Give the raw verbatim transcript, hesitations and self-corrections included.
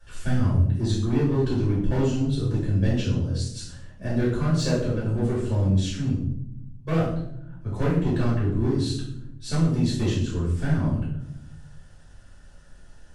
found is agreeable to the repulsions of the conventionalists and their concept of an overflowing stream. But, according to Doctor Buist, some of these fishes were found